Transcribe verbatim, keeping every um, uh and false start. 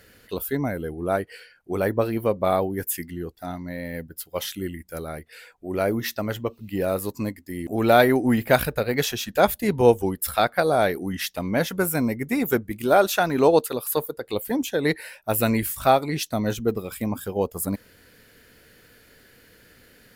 הקלפים האלה, אולי, אולי בריב הבא הוא יציג לי אותם בצורה שלילית עליי, אולי הוא ישתמש בפגיעה הזאת נגדי, אולי הוא ייקח את הרגע ששיתפתי בו והוא יצחק עליי, הוא ישתמש בזה נגדי, ובגלל שאני לא רוצה לחשוף את הקלפים שלי, אז אני אבחר להשתמש בדרכים אחרות. אז אני